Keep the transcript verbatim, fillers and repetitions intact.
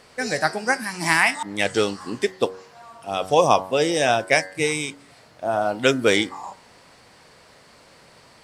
Các người ta cũng rất hăng hái. Nhà trường cũng tiếp tục uh, phối hợp với uh, các cái uh, đơn vị